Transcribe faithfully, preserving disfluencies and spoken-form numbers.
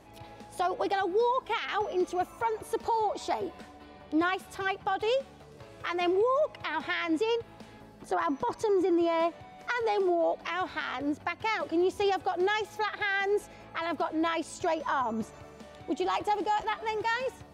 So we're going to walk out into a front support shape. Nice tight body, and then walk our hands in, so our bottom's in the air, and then walk our hands back out. Can you see I've got nice flat hands and I've got nice straight arms? Would you like to have a go at that then, guys?